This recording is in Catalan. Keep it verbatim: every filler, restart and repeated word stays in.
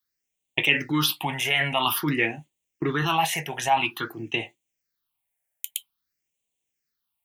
Aquest gust pungent de la fulla prové de l'àcid oxàlic que conté.